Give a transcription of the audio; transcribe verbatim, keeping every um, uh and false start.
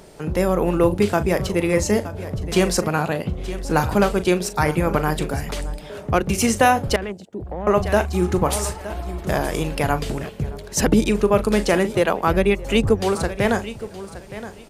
जानते हैं और उन लोग भी काफ़ी अच्छी तरीके से जेम्स बना रहे हैं, लाखों लाखों जेम्स आईडी में बना चुका है। और this is the challenge to all of the YouTubers in carrom pool. सभी यूट्यूबर को मैं चैलेंज दे रहा हूँ, अगर ये ट्रिक को बोल सकते हैं ना